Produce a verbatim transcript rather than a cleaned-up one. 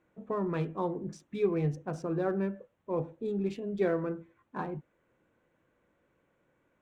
For my own experience as a learner of English and German, I